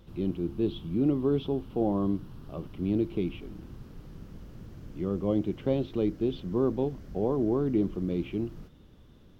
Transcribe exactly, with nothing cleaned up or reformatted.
into this universal form of communication. You're going to translate this verbal or word information